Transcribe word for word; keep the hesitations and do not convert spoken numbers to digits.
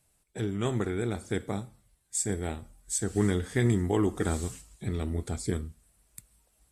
El nombre de la cepa se da según el gen involucrado en la mutación.